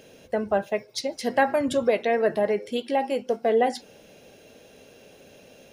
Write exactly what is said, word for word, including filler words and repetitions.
એકદમ પરફેક્ટ છે. છતાં પણ જો બેટર વધારે થીક લાગે તો પહેલાં જ